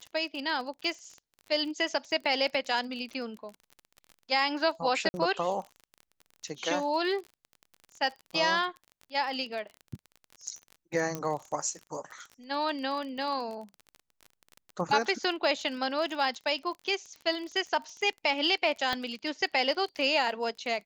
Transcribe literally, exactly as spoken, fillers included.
वाजपेयी थी ना, वो किस फिल्म से सबसे पहले पहचान मिली थी उनको? गैंग्स ऑफ वासेपुर, शूल, सत्या या Aligarh? Gang of Wasseypur. No no no. तो वापस सुन क्वेश्चन। मनोज वाजपेयी को किस फिल्म से सबसे पहले पहचान मिली थी? उससे पहले तो थे यार वो अच्छे एक्टर।